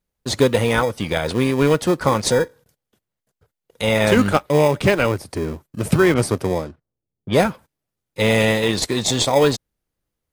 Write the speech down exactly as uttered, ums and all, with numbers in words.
It's good to hang out with you guys. We we went to a concert. And two con- well, Ken and I went to two. The three of us went to one. Yeah. And it's, it's just always